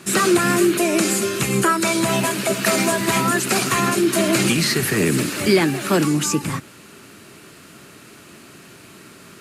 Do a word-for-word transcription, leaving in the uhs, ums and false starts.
Amantes, tan elegante como los de antes. Kiss F M. La mejor música.